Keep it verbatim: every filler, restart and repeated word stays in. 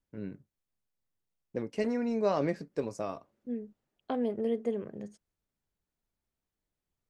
うん。でも、キャニオニングは雨降ってもさ、うん。雨濡れてるもんだって。